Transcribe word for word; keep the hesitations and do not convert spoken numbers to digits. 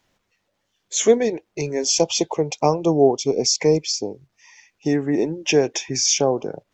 Swimming in a subsequent underwater escape scene, he re-injured his shoulder.